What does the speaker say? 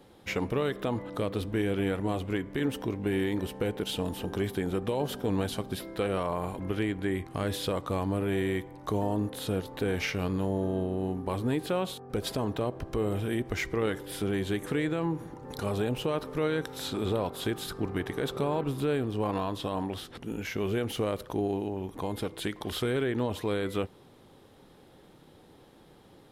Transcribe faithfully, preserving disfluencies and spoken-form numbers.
Šim projektam, kā tas bija arī ar maz brīdi pirms, kur bija Ingūns Petersons un Kristīna Zadovska, un mēs faktiski tajā brīdī aizsākām arī koncertēšanu baznīcās. Pēc tam tapa īpašs projekts arī Zigfrīdam, kā Ziemassvētku projekts, Zelta sirds, kur bija tikai skalbes dzeja un zvana ansamblis. Šo Ziemassvētku koncertu ciklu sēriju noslēdza